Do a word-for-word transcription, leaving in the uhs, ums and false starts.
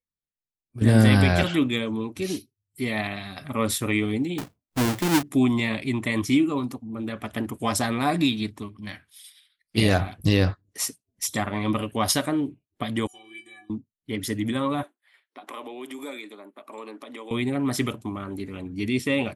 Dan saya pikir Benar. juga mungkin ya Rosario ini mungkin punya intensi juga untuk mendapatkan kekuasaan lagi gitu. Nah, ya Iya, iya. se- secara yang berkuasa kan Pak Jokowi dan ya bisa dibilang lah Pak Prabowo juga gitu kan. Pak Prabowo dan Pak Jokowi ini kan masih berteman gitu kan. Jadi saya nggak